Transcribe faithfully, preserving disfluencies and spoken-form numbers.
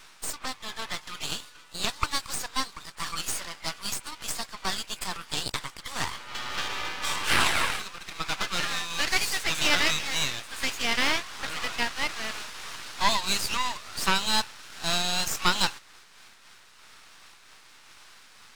Sobat Dodo dan Dode yang mengaku senang mengetahui Seren dan Wisnu bisa kembali dikaruniai anak kedua. Berterima kabar baru. Baru tadi selesai siaran, ya. Selesai siaran, bersedut kabar baru. Oh, Wisnu sangat uh, semangat